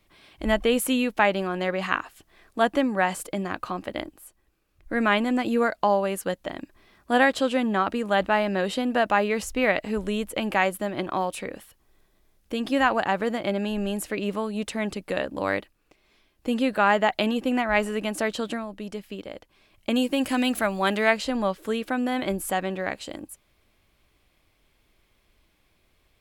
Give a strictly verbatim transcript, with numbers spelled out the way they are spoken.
and that they see you fighting on their behalf. Let them rest in that confidence. Remind them that you are always with them. Let our children not be led by emotion, but by your Spirit, who leads and guides them in all truth. Thank you that whatever the enemy means for evil, you turn to good, Lord. Thank you, God, that anything that rises against our children will be defeated. Anything coming from one direction will flee from them in seven directions.